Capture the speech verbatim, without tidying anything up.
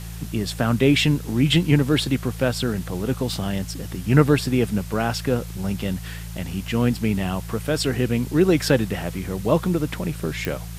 He is Foundation Regent University Professor in Political Science at the University of Nebraska-Lincoln, and he joins me now. Professor Hibbing, really excited to have you here. Welcome to the twenty-first Show.